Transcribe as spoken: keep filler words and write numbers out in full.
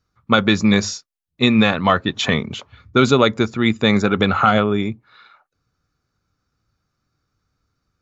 my business in that market change? Those are like the three things that have been highly